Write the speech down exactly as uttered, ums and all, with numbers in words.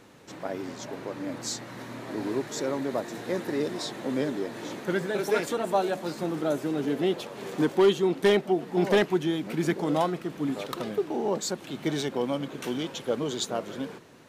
Os países componentes do grupo serão debatidos, entre eles o meio ambiente. Presidente, como é que o senhor avalia a posição do Brasil na G vinte, depois de um tempo, um tempo de crise econômica e política também? Muito boa, sabe que crise econômica e política nos Estados Unidos